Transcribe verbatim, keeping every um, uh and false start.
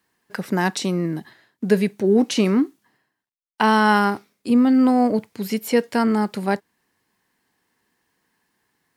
някакъв начин да ви получим, а именно от позицията на това,